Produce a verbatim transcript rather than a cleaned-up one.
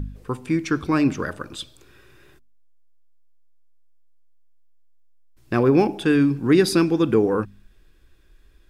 for future claims reference. Now we want to reassemble the door